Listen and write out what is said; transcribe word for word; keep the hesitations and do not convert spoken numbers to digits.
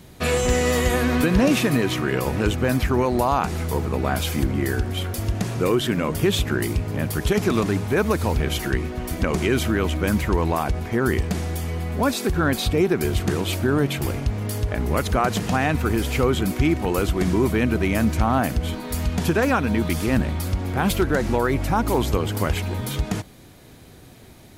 The nation Israel has been through a lot over the last few years. Those who know history, and particularly biblical history, know Israel's been through a lot, period. What's the current state of Israel spiritually? And what's God's plan for His chosen people as we move into the end times? Today on A New Beginning, Pastor Greg Laurie tackles those questions.